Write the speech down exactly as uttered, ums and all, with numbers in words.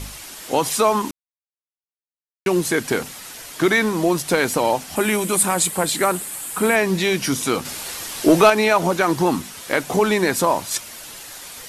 어썸 종 세트, 그린 몬스터에서 헐리우드 사십팔 시간 클렌즈 주스, 오가니아 화장품 에콜린에서